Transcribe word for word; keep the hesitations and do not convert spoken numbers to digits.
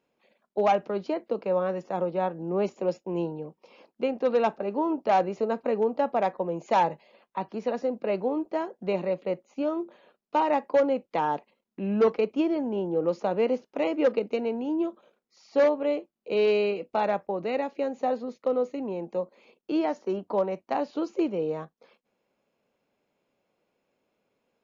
o al proyecto que van a desarrollar nuestros niños. Dentro de las preguntas, dice unas preguntas para comenzar. Aquí se hacen preguntas de reflexión para conectar lo que tiene el niño, los saberes previos que tiene el niño sobre, eh, para poder afianzar sus conocimientos y así conectar sus ideas